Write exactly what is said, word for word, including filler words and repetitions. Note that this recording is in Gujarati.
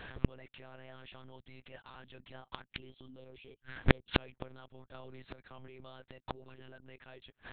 આમ બોલે ક્યારે આશા નહોતી કે આ જગ્યા આટલી સુંદર હશે. વેબસાઇટ પરના ફોટાઓની સરખામણીમાં તે ખૂબ જ અલગ દેખાય છે.